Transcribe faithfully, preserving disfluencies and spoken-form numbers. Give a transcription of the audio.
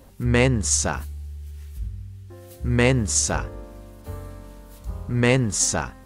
mensa, mensa, mensa.